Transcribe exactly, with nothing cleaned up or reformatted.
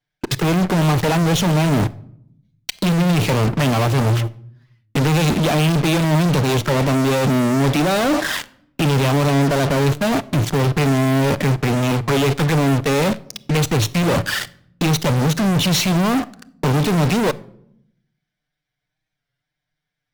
Estuvieron como macerando eso un año. Y a mí me dijeron, venga, lo hacemos. Entonces, a mí me pilló en un momento que yo estaba también motivado y le tiramos la mente a la cabeza y fue el primer, el primer proyecto que monté de este estilo. Y esto me gusta muchísimo por muchos motivos.